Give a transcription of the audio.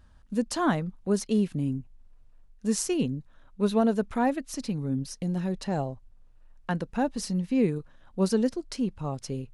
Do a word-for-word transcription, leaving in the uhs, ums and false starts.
The time was evening. The scene was one of the private sitting rooms in the hotel, and the purpose in view was a little tea party